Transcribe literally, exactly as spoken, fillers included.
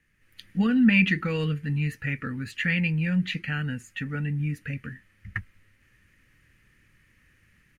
One major goal of the newspaper was training young Chicanas to run a newspaper.